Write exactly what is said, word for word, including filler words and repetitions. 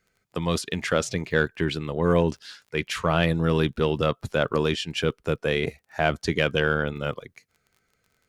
the most interesting characters in the world. They try and really build up that relationship that they have together, and that like